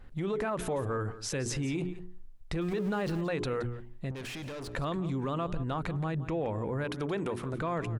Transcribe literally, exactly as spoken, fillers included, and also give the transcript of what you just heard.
You look out for her, says he, till midnight and later, and if she does come, you run up and knock at my door or at the window from the garden.